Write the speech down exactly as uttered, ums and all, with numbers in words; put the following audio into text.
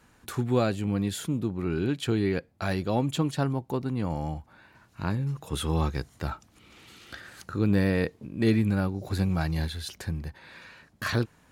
두부 아주머니 순두부를 저희 아이가 엄청 잘 먹거든요. 아유, 고소하겠다. 그거 내, 내리느라고 고생 많이 하셨을 텐데. 갈,